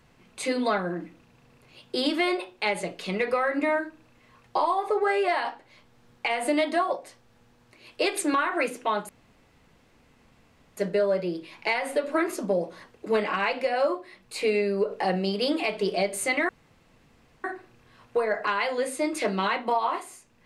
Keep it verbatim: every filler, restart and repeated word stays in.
to learn. Even as a kindergartner, all the way up as an adult. It's my responsibility as the principal when I go to a meeting at the Ed Center where I listen to my boss